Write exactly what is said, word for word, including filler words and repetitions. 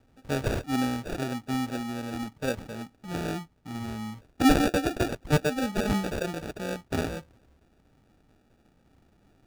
perfect, you know, certain things that you are in perfect. Yeah. Um,